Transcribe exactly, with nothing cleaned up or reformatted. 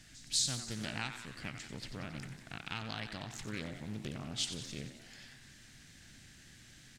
something that I feel comfortable with running. I, I like all three of them, to be honest with you.